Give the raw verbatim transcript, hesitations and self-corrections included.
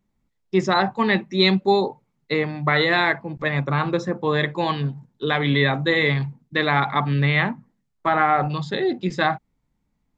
Quizás con el tiempo em, vaya compenetrando ese poder con la habilidad de, de la apnea para, no sé, quizás